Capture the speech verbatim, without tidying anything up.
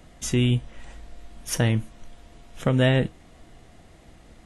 See, same. From there,